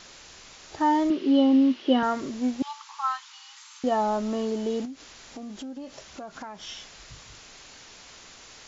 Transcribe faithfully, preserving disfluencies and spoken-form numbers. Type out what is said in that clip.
Tan Yen Kiam, Vivian Kwahis Mei Lin, and Judith Prakash.